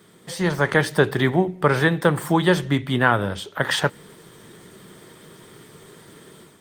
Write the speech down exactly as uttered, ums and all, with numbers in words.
Les espècies d'aquesta tribu presenten fulles bipinnades, excepte